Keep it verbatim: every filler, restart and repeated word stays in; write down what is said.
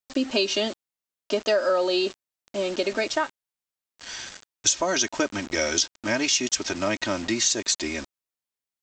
be patient, get there early, and get a great shot. As far as equipment goes, Maddie shoots with a Nikon D sixty and